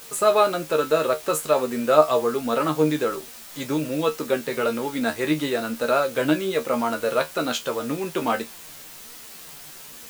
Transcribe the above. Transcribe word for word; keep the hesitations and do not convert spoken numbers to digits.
ಪ್ರಸವ ನಂತರದ ರಕ್ತಸ್ರಾವದಿಂದ ಅವಳು ಮರಣ ಹೊಂದಿದಳು. ಇದು ಮೂವತ್ತು ಗಂಟೆಗಳ ನೋವಿನ ಹೆರಿಗೆಯ ನಂತರ ಗಣನೀಯ ಪ್ರಮಾಣದ ರಕ್ತ ನಷ್ಟವನ್ನು ಉಂಟುಮಾಡಿತು.